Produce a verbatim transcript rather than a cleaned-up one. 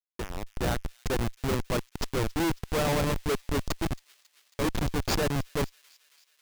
feels like it still reads well, and with the motions of setting